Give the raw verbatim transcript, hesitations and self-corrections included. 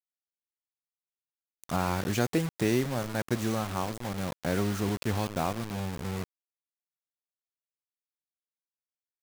Ah, eu já tentei, mano, na época de Lan House, mano. Era o jogo que rodava no, no